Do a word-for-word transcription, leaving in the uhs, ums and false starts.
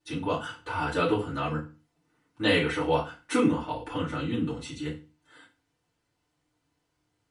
情况大家都很纳闷。那个时候啊，正好碰上运动期间，